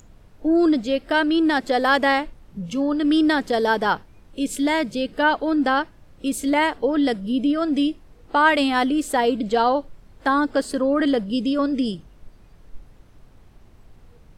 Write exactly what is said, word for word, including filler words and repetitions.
हून जेह्का म्हीना चला दा ऐ जून म्हीना चला दा, इसलै जेह्का होंदा इसलै ओह् लग्गी दी होंदी प्हाड़ें आह्ली साइड जाओ तां कसरोड़ लग्गी दी होंदी।